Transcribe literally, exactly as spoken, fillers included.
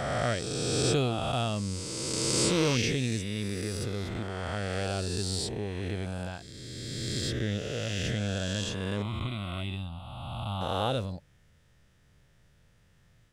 Alright, so, um, we're changing his name because those people are right out of business school. We're giving them that training that I mentioned. We're putting right in a lot of them.